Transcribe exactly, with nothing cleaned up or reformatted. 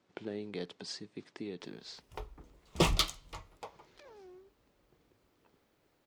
playing at Pacific Theatres